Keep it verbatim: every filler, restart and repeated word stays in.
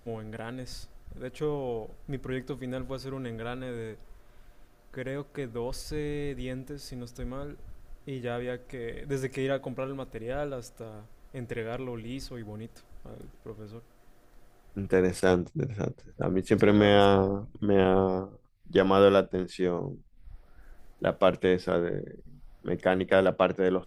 como engranes. De hecho, mi proyecto final fue hacer un engrane de, creo que doce dientes, si no estoy mal. Y ya había que, desde que ir a comprar el material hasta entregarlo liso y bonito al profesor. Interesante, interesante. A mí siempre me ha, me ha llamado la atención la parte esa de mecánica de la parte de los